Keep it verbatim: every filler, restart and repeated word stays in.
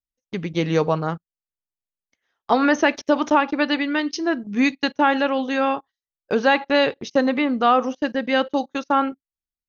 gibi geliyor bana. Ama mesela kitabı takip edebilmen için de büyük detaylar oluyor. Özellikle işte ne bileyim daha Rus edebiyatı okuyorsan